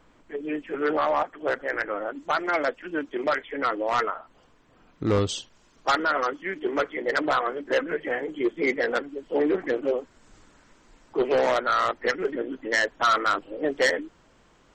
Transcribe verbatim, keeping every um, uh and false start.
Van a la chucha de Marchena Loala. Los Van a la chucha de Marchena Loala, the preparation you see, and the solution to Kuzona, preparation to the Sana, and then